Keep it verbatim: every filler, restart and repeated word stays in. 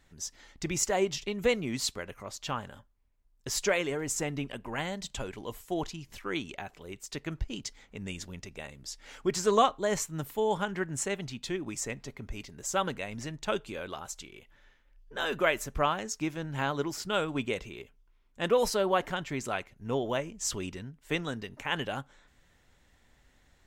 to be staged in venues spread across China. Australia is sending a grand total of forty-three athletes to compete in these Winter Games, which is a lot less than the four hundred seventy-two we sent to compete in the Summer Games in Tokyo last year. No great surprise, given how little snow we get here. And also why countries like Norway, Sweden, Finland and Canada